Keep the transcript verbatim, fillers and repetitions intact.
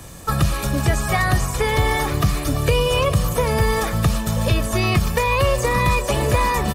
就像是第一次一起飞着爱情的